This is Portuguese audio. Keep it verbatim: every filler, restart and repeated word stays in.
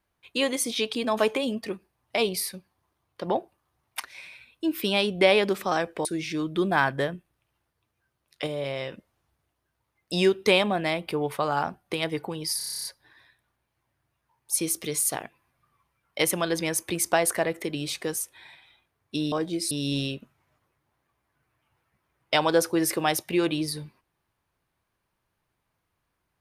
E eu decidi que não vai ter intro. É isso, tá bom? Enfim, a ideia do Falar Pode surgiu do nada. É... E o tema, né, que eu vou falar tem a ver com isso. Se expressar. Essa é uma das minhas principais características. E pode e é uma das coisas que eu mais priorizo.